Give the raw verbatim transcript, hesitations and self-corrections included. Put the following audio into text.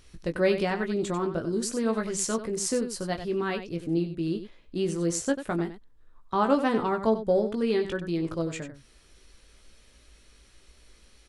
the grey gabardine drawn but loosely over his silken suit so that he might, if need be, easily slip from it, Otto van Arkel boldly entered the enclosure.